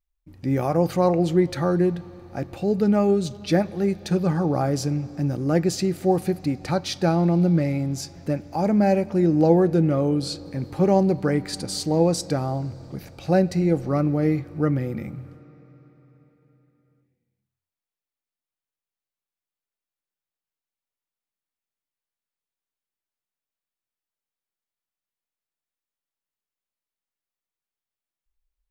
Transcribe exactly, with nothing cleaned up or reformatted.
The auto throttle's retarded. I pulled the nose gently to the horizon, and the Legacy four fifty touched down on the mains, then automatically lowered the nose and put on the brakes to slow us down with plenty of runway remaining.